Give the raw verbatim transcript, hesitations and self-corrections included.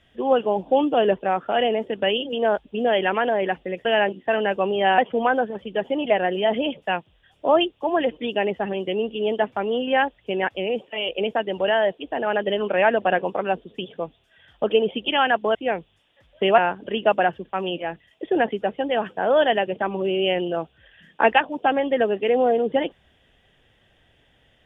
Tuvo el conjunto de los trabajadores en ese país, vino vino de la mano de la selección garantizar una comida, sumando a esa situación, y la realidad es esta. Hoy, ¿cómo le explican esas veinte mil quinientas familias que en, este, en esta temporada de fiesta no van a tener un regalo para comprarle a sus hijos? O que ni siquiera van a poder se va rica para su familia. Es una situación devastadora la que estamos viviendo. Acá justamente lo que queremos denunciar es